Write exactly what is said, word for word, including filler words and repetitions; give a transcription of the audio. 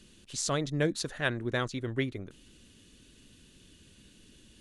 He signed notes of hand without even reading them.